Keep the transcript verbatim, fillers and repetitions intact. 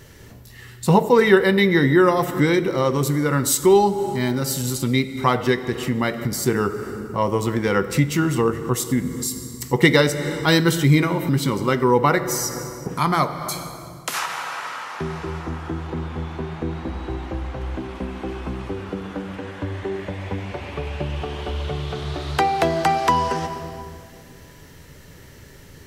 So hopefully you're ending your year off good, uh, those of you that are in school, and this is just a neat project that you might consider, uh, those of you that are teachers or, or students. Okay guys, I am Mister Hino from Mister Hino's Lego Robotics. I'm out.